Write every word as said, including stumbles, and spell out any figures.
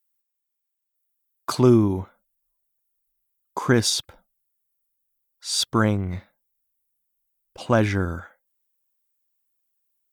Clue, crisp, spring, pleasure.